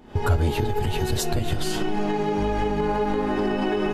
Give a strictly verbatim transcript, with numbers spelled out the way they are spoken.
cabello de brillos destellos.